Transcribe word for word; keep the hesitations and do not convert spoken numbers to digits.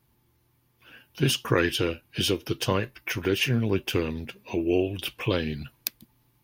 This crater is of the type traditionally termed a walled plain.